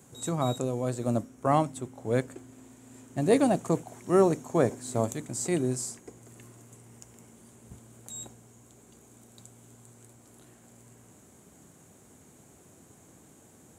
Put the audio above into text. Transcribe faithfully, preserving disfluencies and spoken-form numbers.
too hot, otherwise they're gonna brown too quick. And they're gonna cook really quick. So if you can see this,